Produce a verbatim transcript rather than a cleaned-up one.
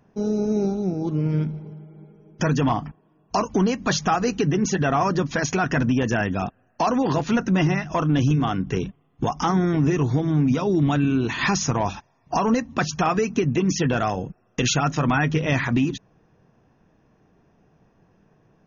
तर्जमा, और उन्हें पछतावे के दिन से डराओ जब फैसला कर दिया जाएगा और वो गफलत में हैं और नहीं मानते। व अंज़िरहुम यौमल हसरह, और उन्हें पछतावे के दिन से डराओ। इरशाद फरमाया कि ए हबीब